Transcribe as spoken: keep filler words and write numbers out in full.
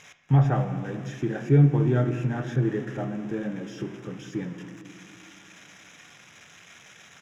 Más aún, la inspiración podía originarse directamente en el subconsciente.